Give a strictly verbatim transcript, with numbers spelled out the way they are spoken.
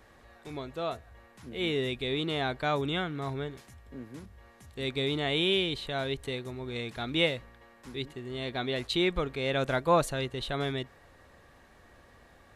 Un montón. Uh-huh. Y desde que vine acá a Unión, más o menos. Uh-huh. Desde que vine ahí, ya, viste, como que cambié. Viste, tenía que cambiar el chip porque era otra cosa, viste, ya me metí.